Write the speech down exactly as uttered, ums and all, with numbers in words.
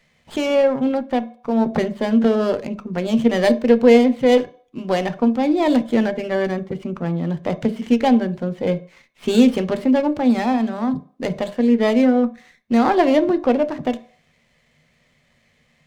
Que uno está como pensando en compañía en general, pero pueden ser buenas compañías las que uno tenga durante cinco años, no está especificando, entonces sí, cien por ciento acompañada, ¿no? De estar solidario, no, la vida es muy corta para estar